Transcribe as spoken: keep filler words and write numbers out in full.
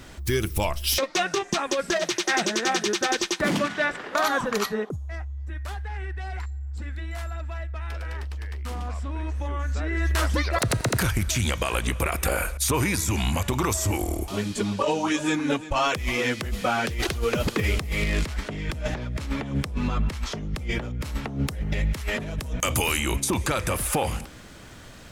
Ter Forte. Eu canto pra você, é realidade que acontece lá na C D T. É, se bota ideia, se vir ela vai balar. Nosso bonde não fica. Carretinha Bala de Prata, Sorriso, Mato Grosso. When Timbo is in the party, everybody put up their hands. Apoio Sucata Forte.